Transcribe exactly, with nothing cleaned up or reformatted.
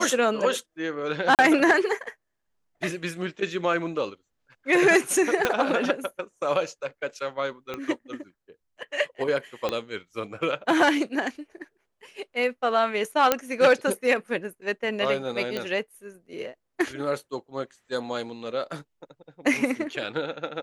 hoş, hoş diye böyle. Aynen. Biz, biz mülteci maymun da alırız. Evet alırız. Savaştan kaçan maymunları toplarız ülkeye. Oy hakkı falan veririz onlara. Aynen. Ev falan verir. Sağlık sigortası yaparız. Veterinere aynen, gitmek aynen. ücretsiz diye. Üniversite okumak isteyen maymunlara burs imkanı.